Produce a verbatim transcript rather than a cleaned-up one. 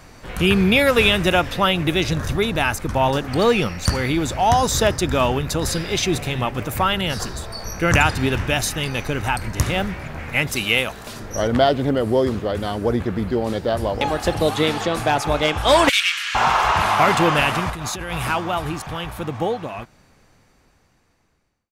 He nearly ended up playing Division three basketball at Williams, where he was all set to go until some issues came up with the finances. Turned out to be the best thing that could have happened to him and to Yale. All right, imagine him at Williams right now, what he could be doing at that level. A more typical James Jones basketball game. Own it! Hard to imagine considering how well he's playing for the Bulldogs.